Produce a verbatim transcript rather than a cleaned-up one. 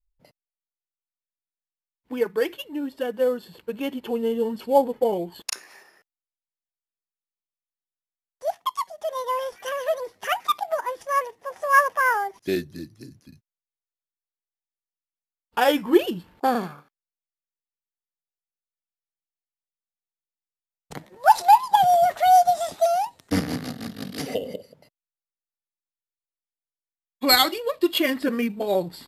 We are breaking news that there was a spaghetti tornado in Swallow Falls. This spaghetti tornado is targeting tons of people in Swallow, Swallow Falls. I agree. Which movie that you created this thing? Cloudy, what's the chance of meatballs?